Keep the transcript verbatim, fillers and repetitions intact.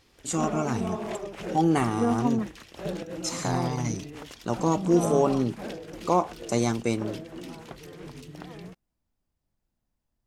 ชอบเท่าไหร่อะห้องน้เรื่องห้องน้ำใช่แล้วก็ผู้คนก็จะยังเป็น